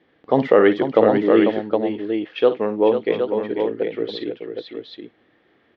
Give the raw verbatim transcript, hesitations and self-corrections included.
Contrary to common belief, children won't gain bone literacy.